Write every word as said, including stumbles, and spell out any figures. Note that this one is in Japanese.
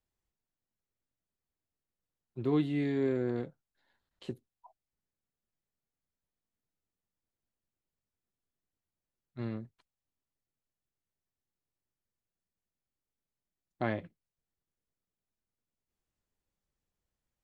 どういう、け、うん。はい。